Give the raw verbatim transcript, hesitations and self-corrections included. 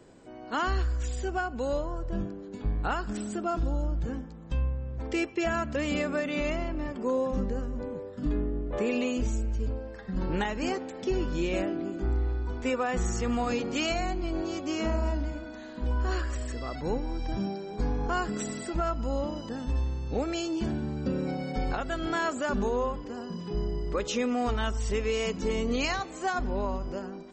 Ах, свобода, ах, свобода, ты пятое время года, ты листик на ветке ели, ты восьмой день недели. Ах, свобода, ах, свобода, у меня одна забота, почему на свете нет завода